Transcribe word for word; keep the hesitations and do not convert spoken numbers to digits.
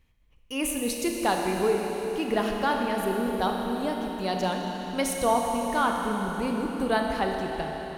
ਇਹ ਸੁਨਿਸ਼ਚਿਤ ਕਰਦੇ ਹੋਏ ਕਿ ਗ੍ਰਾਹਕਾਂ ਦੀਆਂ ਜ਼ਰੂਰਤਾਂ ਪੂਰੀਆਂ ਕੀਤੀਆਂ ਜਾਣ, ਮੈਂ ਸਟਾਕ ਦੀ ਘਾਟ ਦੇ ਮੁੱਦੇ ਨੂੰ ਤੁਰੰਤ ਹੱਲ ਕੀਤਾ।